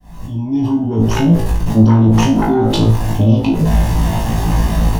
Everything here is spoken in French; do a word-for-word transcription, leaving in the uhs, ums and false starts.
Il n'évoluait plus dans les plus hautes ligues.